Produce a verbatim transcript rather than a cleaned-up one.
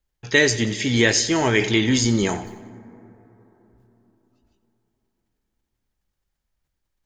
Thèse d'une filiation avec les Lusignan.